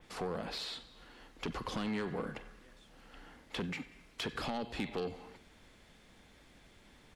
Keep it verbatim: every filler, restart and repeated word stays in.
for us to proclaim your word, to, to call people